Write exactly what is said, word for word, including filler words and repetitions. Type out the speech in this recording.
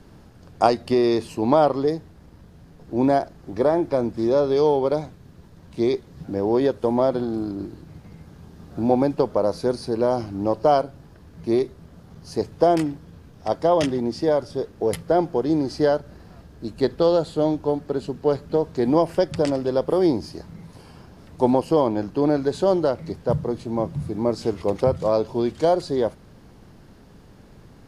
Hay que sumarle una gran cantidad de obras que me voy a tomar el, un momento para hacérselas notar, que se están, acaban de iniciarse o están por iniciar, y que todas son con presupuestos que no afectan al de la provincia, como son el túnel de Sonda, que está próximo a firmarse el contrato, a adjudicarse y a